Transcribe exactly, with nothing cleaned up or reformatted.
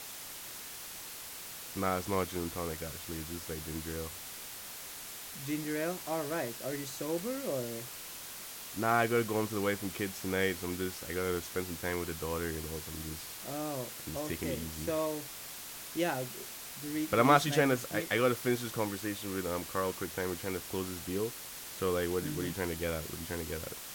Nah, it's not gin and tonic actually. It's just like ginger ale. Ginger ale? Alright. Are you sober or? Nah, I gotta go home to the wife and kids tonight. So I'm just, I gotta spend some time with the daughter, you know. So I'm just, oh, I'm just okay. taking it easy. So, yeah. Re- but I'm actually trying to, I, I gotta finish this conversation with um Carl quick time. We're trying to close this deal. So like, what, mm-hmm. what are you trying to get at? What are you trying to get at?